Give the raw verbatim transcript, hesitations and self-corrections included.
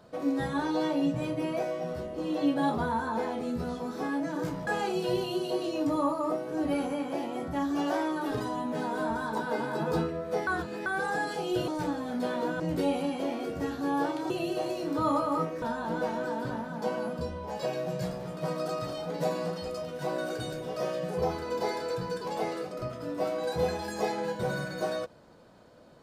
ないでね今まりの花愛をくれた花愛をくれた花を